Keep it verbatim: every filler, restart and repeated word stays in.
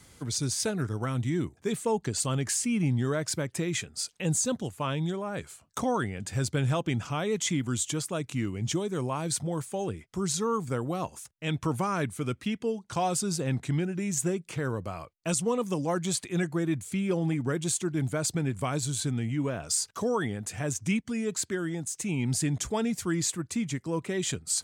Services centered around you. They focus on exceeding your expectations and simplifying your life. Corient has been helping high achievers just like you enjoy their lives more fully, preserve their wealth, and provide for the people, causes, and communities they care about. As one of the largest integrated fee-only registered investment advisors in the U S, Corient has deeply experienced teams in twenty-three strategic locations.